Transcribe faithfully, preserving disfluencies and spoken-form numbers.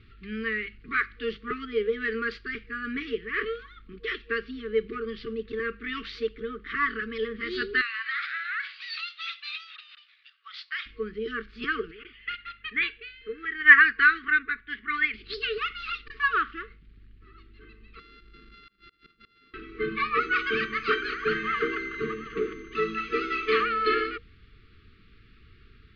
Baktusbróðir, við verðum að stækka það meira. Hún gætt að því að við borðum svo mikið af brjósykri og karamellum þessa dagana. Og stækkum því ört sjálfir. Nei, þú verður að halda áfram, Baktusbróðir. Já, já, við hættum þá áfram.